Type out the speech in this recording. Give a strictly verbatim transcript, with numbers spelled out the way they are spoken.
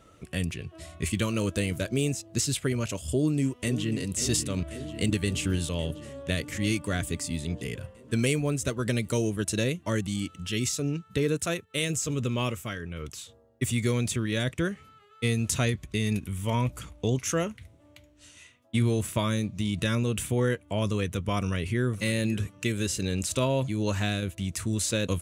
engine. If you don't know what any of that means, this is pretty much a whole new engine and system in DaVinci Resolve that create graphics using data. The main ones that we're going to go over today are the JSON data type and some of the modifier nodes. If you go into Reactor and type in Vonk Ultra, you will find the download for it all the way at the bottom right here, and give this an install. You will have the tool set of